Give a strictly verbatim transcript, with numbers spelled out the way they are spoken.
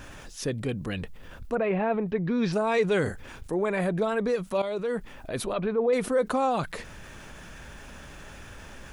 said Gudbrand. "But I haven't a goose either, for when I had gone a bit farther, I swapped it away for a cock."